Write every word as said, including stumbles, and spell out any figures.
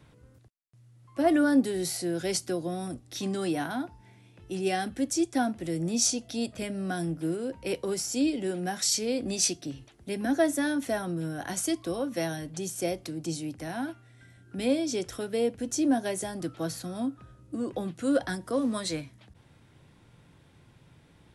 Pas loin de ce restaurant Kinoya, il y a un petit temple Nishiki Tenmangu et aussi le marché Nishiki. Les magasins ferment assez tôt, vers dix-sept ou dix-huit heures, mais j'ai trouvé petit magasin de poissons où on peut encore manger.